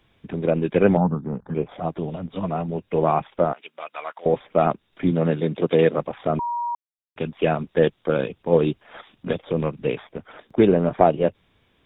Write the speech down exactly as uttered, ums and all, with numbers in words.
un grande terremoto che è stato una zona molto vasta che va dalla costa fino nell'entroterra, passando Gaziantep e poi verso nord-est. Quella è una faglia